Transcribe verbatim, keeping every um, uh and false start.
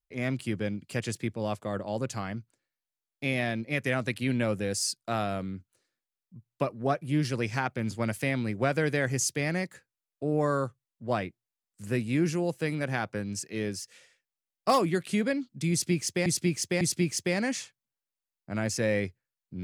and Cuban catches people off guard all the time. And Anthony, I don't think you know this, um, but what usually happens when a family, whether they're Hispanic or white, the usual thing that happens is, oh, you're Cuban? Do you speak Spanish? You speak Spanish? You speak Spanish? And I say,